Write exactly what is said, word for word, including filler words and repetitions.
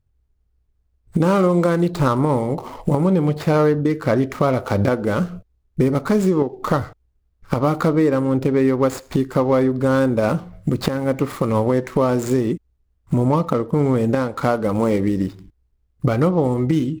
Nnaalongo Anita Among wamu ne mukyala we Rebecca Alitwala Kadaga be bakazi bokka abaakabeera mu ntebe y'obwa sipiika bwa Uganda bukyanga tufuna obwetwaze mu mwaka lukumi mu lwenda nkaaga mu ebiri. Bano bombi